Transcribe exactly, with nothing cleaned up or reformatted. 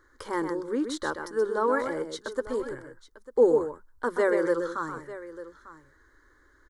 Candle reached up to the lower edge of the paper, or a very little higher.